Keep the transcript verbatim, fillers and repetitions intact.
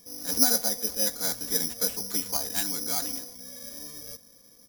As a matter of fact, this aircraft is getting special pre-flight, and we're guarding it.